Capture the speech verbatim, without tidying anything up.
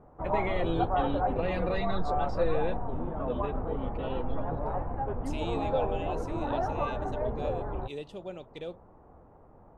Fíjate que el, el Ryan Reynolds hace de Deadpool, del Deadpool que no nos gusta. Sí, de igual manera sí, hace en esa época de Deadpool. Y de hecho, bueno, creo